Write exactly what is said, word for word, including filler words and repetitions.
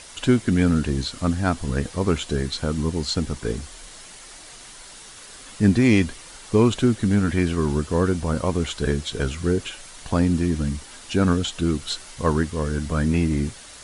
Two communities, unhappily, other states had little sympathy. Indeed, those two communities were regarded by other states as rich, plain-dealing, generous dupes are regarded by needy,